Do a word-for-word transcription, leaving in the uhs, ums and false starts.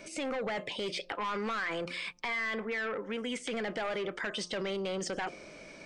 single web page online, and we're releasing an ability to purchase domain names without